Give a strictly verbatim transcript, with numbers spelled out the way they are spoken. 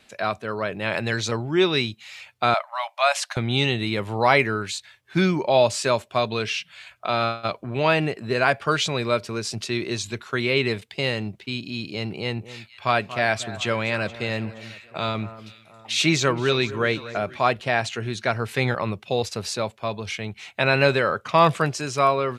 out there right now, and there's a really uh, robust community of writers who all self-publish. Uh, one that I personally love to listen to is the Creative Penn, P E N N podcast with Joanna Penn. Um, She's a really great uh, podcaster who's got her finger on the pulse of self-publishing. And I know there are conferences all over